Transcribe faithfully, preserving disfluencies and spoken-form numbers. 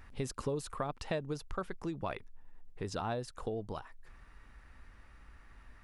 His close-cropped head was perfectly white, his eyes coal black.